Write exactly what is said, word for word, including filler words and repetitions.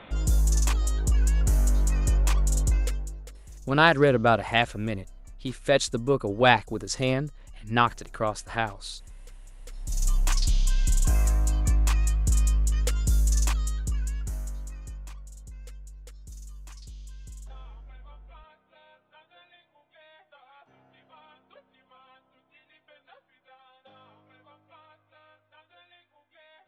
When I had read about a half a minute, he fetched the book a whack with his hand and knocked it across the house.